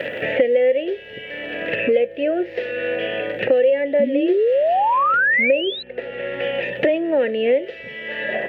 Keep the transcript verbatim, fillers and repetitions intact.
celery, lettuce, coriander leaves, mint, spring onion,